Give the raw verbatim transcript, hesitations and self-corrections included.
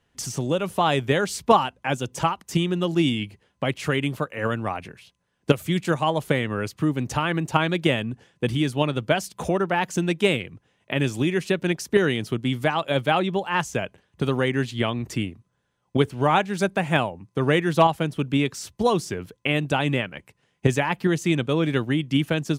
to solidify their spot as a top team in the league by trading for Aaron Rodgers. The future Hall of Famer has proven time and time again that he is one of the best quarterbacks in the game, and his leadership and experience would be val- a valuable asset to the Raiders' young team. With Rodgers at the helm, the Raiders' offense would be explosive and dynamic. His accuracy and ability to read defenses